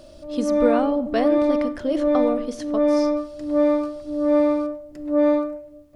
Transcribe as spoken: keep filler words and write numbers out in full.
His brow bent like a cliff over his thoughts.